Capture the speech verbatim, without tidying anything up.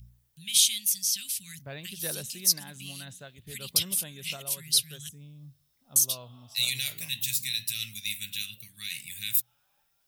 برای اینکه جلسه نظم و نسقی پیدا کنیم میخواین یه صلواتی بفرستیم. اللهم صل علی محمد.